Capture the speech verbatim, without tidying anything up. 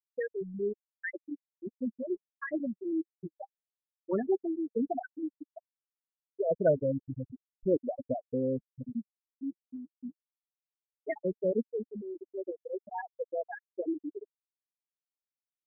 One of the things we think about is yeah, that's what I was going to say about that. There's yeah, it's very simple to do that, but they're not so